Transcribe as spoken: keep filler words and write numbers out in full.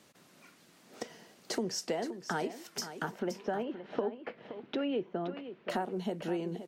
Twngsten, Aifft, Athletau, Ffowc, Dwyieithog, Carn Hedrin.